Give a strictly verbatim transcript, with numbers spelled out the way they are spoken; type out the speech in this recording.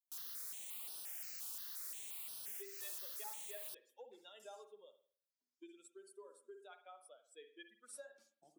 fifty cents on Galaxy S six, only nine dollars a month. Visit a Sprint store at sprint dot com slash save fifty percent.